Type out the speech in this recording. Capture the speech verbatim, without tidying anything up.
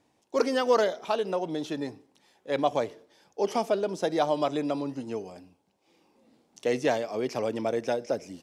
gore ke nya gore ha le nna go mentioning eh magwai o tlhwafalle mosadi ya ha o mare le nna mo ntlong ye one ke a itse a e tlhalwanye mare tla tla tli